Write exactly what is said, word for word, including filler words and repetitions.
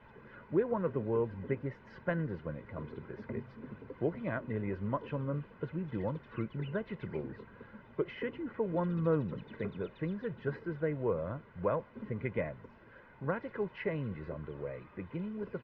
We're one of the world's biggest spenders when it comes to biscuits, forking out nearly as much on them as we do on fruit and vegetables. But should you for one moment think that things are just as they were, well, think again. Radical change is underway, beginning with the